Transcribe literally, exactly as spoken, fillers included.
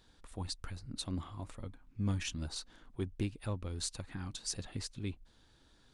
voiced presence on the hearthrug, motionless, with big elbows stuck out, said hastily,